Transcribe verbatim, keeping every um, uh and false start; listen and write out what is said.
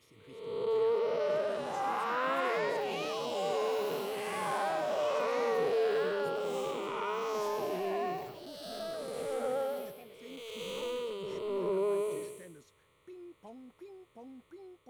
Ping pong, ping pong, ping pong.